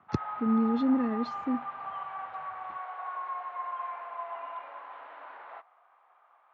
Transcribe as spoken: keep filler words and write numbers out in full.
Ты мне уже нравишься.